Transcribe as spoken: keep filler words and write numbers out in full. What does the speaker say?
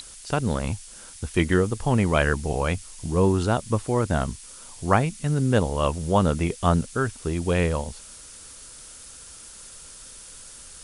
Suddenly, the figure of the Pony Rider boy rose up before them, right in the middle of one of the unearthly wails.